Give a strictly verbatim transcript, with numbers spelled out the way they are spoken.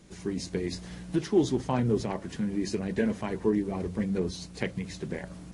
free space. The tools will find those opportunities and identify where you ought to bring those techniques to bear.